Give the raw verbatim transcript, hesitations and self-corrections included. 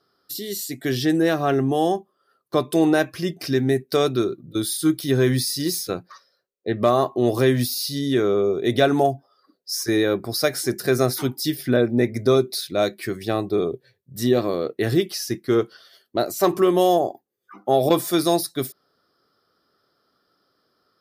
Si, c'est que généralement, quand on applique les méthodes de ceux qui réussissent, eh ben, on réussit euh, également. C'est pour ça que c'est très instructif l'anecdote là que vient de dire euh, Eric, c'est que bah, simplement en refaisant ce que